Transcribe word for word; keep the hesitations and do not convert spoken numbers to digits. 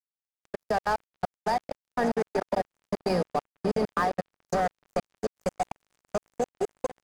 hundred year old canoe using Irish words.